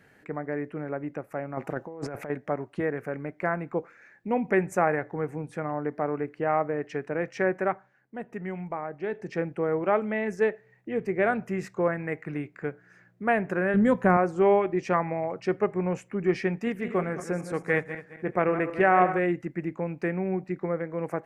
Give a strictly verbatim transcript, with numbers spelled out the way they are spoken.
che magari tu nella vita fai un'altra cosa, fai il parrucchiere, fai il meccanico, non pensare a come funzionano le parole chiave, eccetera, eccetera, mettimi un budget, cento euro al mese, io ti garantisco N click. Mentre nel mio caso, diciamo, c'è proprio uno studio scientifico, nel senso che le parole chiave, i tipi di contenuti, come vengono fatti